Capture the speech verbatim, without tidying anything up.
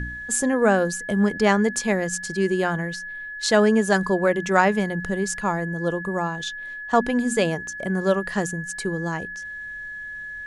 Wilson arose and went down the terrace to do the honors, showing his uncle where to drive in and put his car in the little garage, helping his aunt and the little cousins to alight.